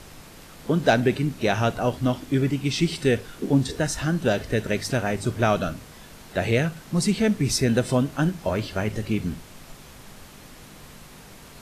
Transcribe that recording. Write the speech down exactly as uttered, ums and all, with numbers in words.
Und dann beginnt Gerhard auch noch über die Geschichte und das Handwerk der Drechslerei zu plaudern. Daher muss ich ein bisschen davon an euch weitergeben.